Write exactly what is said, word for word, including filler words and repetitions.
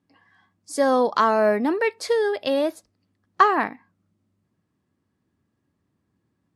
So our number two is 二